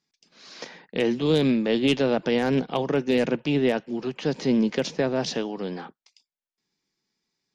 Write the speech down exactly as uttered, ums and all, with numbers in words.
Helduen begiradapean haurrek errepideak gurutzatzen ikastea da seguruena.